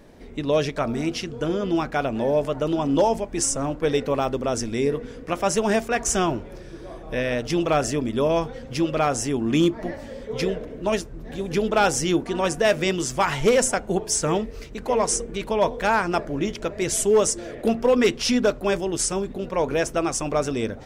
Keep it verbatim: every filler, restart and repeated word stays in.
E, logicamente, dando uma cara nova, dando uma nova opção para o eleitorado brasileiro, para fazer uma reflexão é, de um Brasil melhor, de um Brasil limpo, de um, nós, de um Brasil que nós devemos varrer essa corrupção e, colo- e colocar na política pessoas comprometidas com a evolução e com o progresso da nação brasileira.